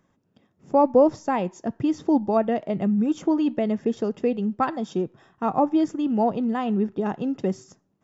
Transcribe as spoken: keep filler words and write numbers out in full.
for both sides a peaceful border and a mutually beneficial trading partnership are obviously more in line with their interests